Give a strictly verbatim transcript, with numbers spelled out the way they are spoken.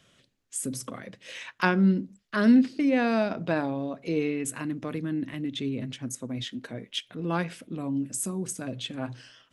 subscribe. Um, Anthea Bell is an embodiment, energy and transformation coach, a lifelong soul searcher,